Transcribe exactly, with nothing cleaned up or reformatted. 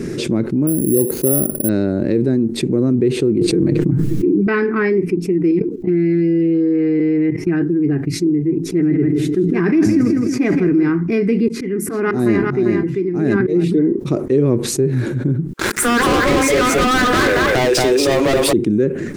çalışmak mı yoksa e, evden çıkmadan beş yıl geçirmek mi? Ben aynı fikirdeyim. Ee, ya dur bir dakika şimdi de ikilemede düştüm. Ya beş yıl şey yaparım ya. Evde geçiririm sonra aynen, hayat aynen. benim. benim aynen. beş yıl ha, ev hapsi. Sonra her şey normal bir şekilde